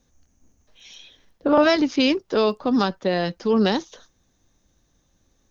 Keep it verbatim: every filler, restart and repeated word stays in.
Det var veldig fint å komme til Tornes.